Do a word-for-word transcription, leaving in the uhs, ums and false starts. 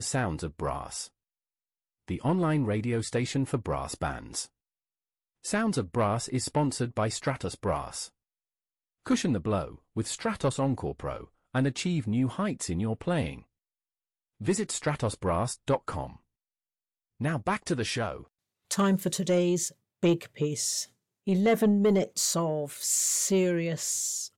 Sounds of Brass. The online radio station for brass bands. Sounds of Brass is sponsored by Stratos Brass. Cushion the blow with Stratos Encore Pro and achieve new heights in your playing. Visit stratos brass dot com. Now back to the show. Time for today's big piece. eleven minutes of serious